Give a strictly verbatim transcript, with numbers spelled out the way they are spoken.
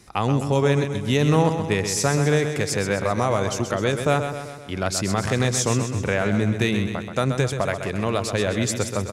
a un joven lleno de sangre que se derramaba de su cabeza, y las imágenes son realmente impactantes. Para quien no las haya visto, están